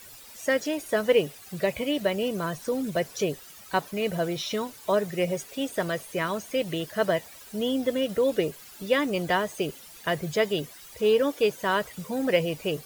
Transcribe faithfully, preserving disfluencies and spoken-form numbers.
सजे संवरे गठरी बने मासूम बच्चे अपने भविष्यों और गृहस्थी समस्याओं से बेखबर नींद में डूबे या निंदा से अधजगे फेरों के साथ घूम रहे थे।